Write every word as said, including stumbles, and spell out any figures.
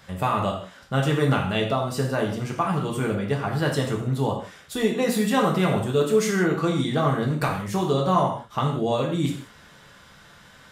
发的。那这位奶奶到现在已经是八十多岁了，每天还是在坚持工作。所以类似于这样的店，我觉得就是可以让人感受得到韩国历